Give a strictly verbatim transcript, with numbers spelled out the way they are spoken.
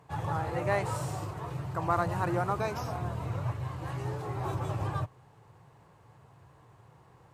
Nah ini guys, kembarannya Haryono guys.